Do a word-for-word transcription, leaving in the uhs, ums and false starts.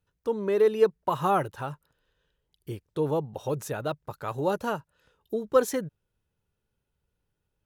तो मेरे लिए पहाड़ था। एक तो वह बहुत ज़्यादा पका हुआ था, ऊपर से